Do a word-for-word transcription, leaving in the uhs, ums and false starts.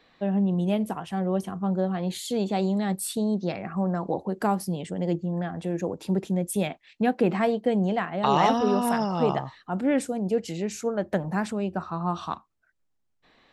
然后你明天早上如果想放歌的话，你试一下音量轻一点，然后呢，我会告诉你说那个音量，就是说我听不听得见。你要给他一个你俩要来回有反馈的，啊、而不是说你就只是说了等他说一个好好好。